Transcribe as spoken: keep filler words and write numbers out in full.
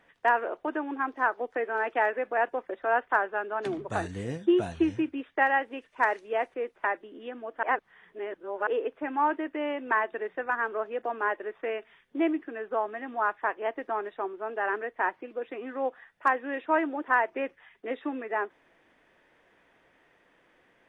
در خودمون هم تحقق پیدا نکرده، باید با فشار از فرزندانمون بکنیم. بله، هیچ بله. چیزی بیشتر از یک تربیت طبیعی متعارف و اعتماد به مدرسه و همراهی با مدرسه نمیتونه ضامن موفقیت دانش آموزان در امر تحصیل باشه. این رو پژوهش‌های متعدد نشون میدن.